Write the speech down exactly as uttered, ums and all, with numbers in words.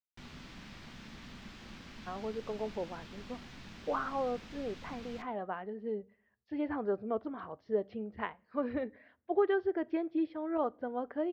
然后或是公公婆婆就说，哇哦，这也太厉害了吧，就是世界上怎么有这么好吃的青菜，或者不过就是个煎鸡胸肉，怎么可以